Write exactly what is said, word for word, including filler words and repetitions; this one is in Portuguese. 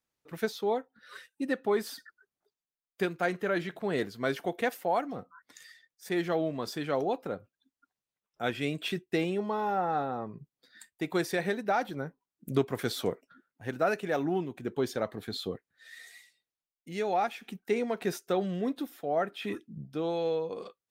professor e depois tentar interagir com eles. Mas, de qualquer forma, seja uma, seja outra, a gente tem uma... tem que conhecer a realidade, né, do professor. A realidade daquele aluno que depois será professor. E eu acho que tem uma questão muito forte do...